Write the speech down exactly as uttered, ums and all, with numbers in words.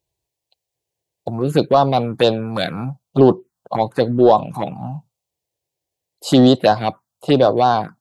ผมรู้สึกว่ามันเป็นเหมือนหลุดออกจากบ่วงของชีวิตอะครับ ที่แบบว่า